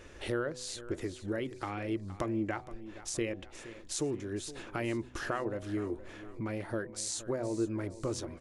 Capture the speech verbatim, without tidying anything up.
Harris, with his right eye bunged up, said, "Soldiers, I am proud of you." My heart swelled in my bosom.